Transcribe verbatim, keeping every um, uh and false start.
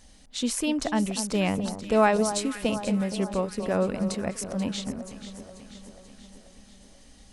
She seemed to understand, though I was too faint and miserable to go into explanation.